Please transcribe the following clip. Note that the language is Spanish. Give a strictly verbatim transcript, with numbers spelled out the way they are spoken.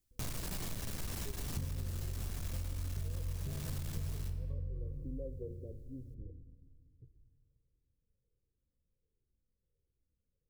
las filas del bautismo.